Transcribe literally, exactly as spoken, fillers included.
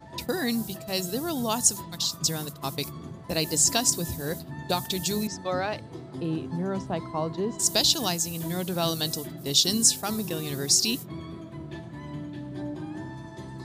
turn because there were lots of questions around the topic that I discussed with her. Doctor Julie Spora, a neuropsychologist specializing in neurodevelopmental conditions from McGill University,